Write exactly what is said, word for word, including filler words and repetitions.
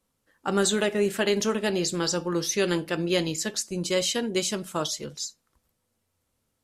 A mesura que diferents organismes evolucionen, canvien i s'extingeixen, deixen fòssils.